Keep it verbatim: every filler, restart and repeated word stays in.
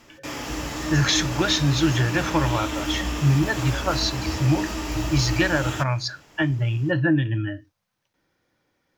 Deg useggas n zuǧ alaf u rbeɛṭac, Mennad yeffeɣ seg tmurt yezger ar Fransa, anda yella d anelmad.